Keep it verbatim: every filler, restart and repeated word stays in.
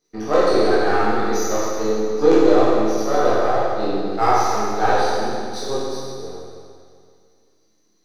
Mein heutiger Name ist auf den Gründer und Förderer, den Graf von Gleichen, zurückzuführen.